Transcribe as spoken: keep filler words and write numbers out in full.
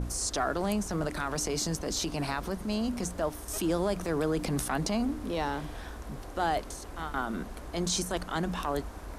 startling, some of the conversations that she can have with me, because they'll feel like they're really confronting. Yeah. But, um, and she's like unapologetic.